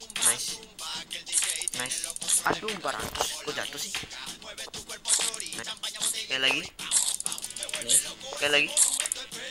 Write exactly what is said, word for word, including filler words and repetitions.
Nice. Nice. Aduh, empat ratus. Kok jatuh sih? Nice. Sekali lagi. Nice. Sekali lagi.